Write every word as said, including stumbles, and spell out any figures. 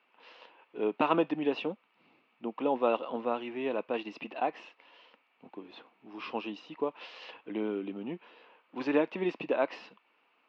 Euh, paramètres d'émulation. Donc là on va, on va arriver à la page des speed axes. Donc euh, vous changez ici quoi, le, les menus. Vous allez activer les speed axes.